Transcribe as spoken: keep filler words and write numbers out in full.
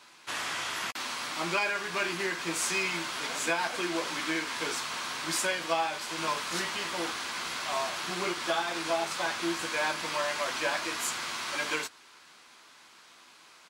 I'm glad everybody here can see exactly what we do, because we save lives. You know, three people uh, who would have died in glass factories today from wearing our jackets, and if there's